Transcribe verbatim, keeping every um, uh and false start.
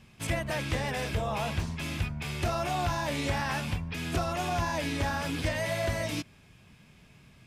つけたけれどこのアイアンこのアイアン